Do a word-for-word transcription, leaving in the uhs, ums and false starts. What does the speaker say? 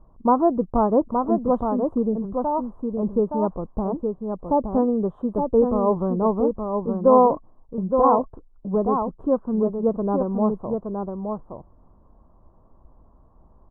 Mavra departed, Mavra and departed, seating himself, and taking up a pen, sat turning the sheet of paper over and over, as though in doubt whether to tear from it yet another morsel.